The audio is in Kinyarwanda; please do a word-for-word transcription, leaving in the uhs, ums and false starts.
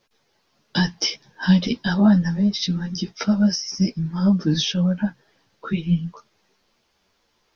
Ati “Hari abana benshi bagipfa bazize impamvu zishobora kwirindwa